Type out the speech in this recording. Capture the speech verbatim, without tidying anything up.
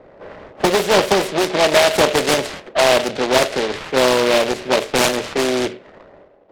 So this is our first week one matchup against uh, the Directors. So uh, this is our fantasy